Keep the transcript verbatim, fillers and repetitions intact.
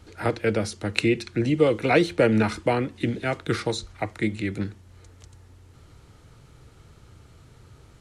hat er das Paket lieber gleich beim Nachbarn im Erdgeschoss abgegeben.